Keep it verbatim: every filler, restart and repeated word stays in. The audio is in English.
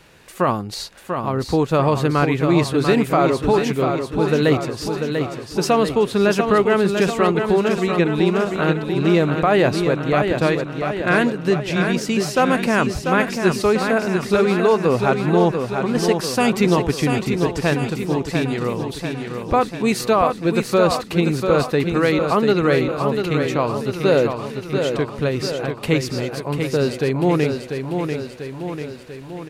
France. France. Our reporter Jose Mari Ruiz was in Faro, Portugal, with the latest. The summer sports and leisure program is just around the corner. Regan Lima and Liam Bayas whet the appetite. And the G V C summer camp. Max de Soisa and Chloe Lodo had more on this exciting opportunity for ten to fourteen-year-olds. But we start with the first King's Birthday Parade under the reign of King Charles the Third, which took place at Casemates on Thursday morning.